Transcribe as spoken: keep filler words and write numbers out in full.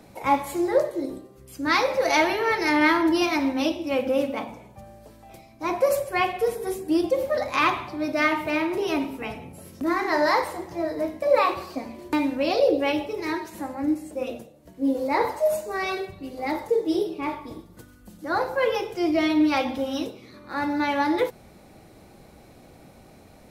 Absolutely. Smile to everyone around you and make their day better. Let us practice this beautiful act with our family and friends. SubhanAllah, such a little action can really brighten up someone's day. We love to smile, we love to be happy. Don't forget to join me again on my wonderful